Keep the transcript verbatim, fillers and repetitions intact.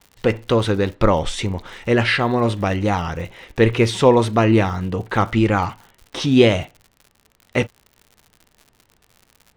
rispettose del prossimo e lasciamolo sbagliare, perché solo sbagliando capirà chi è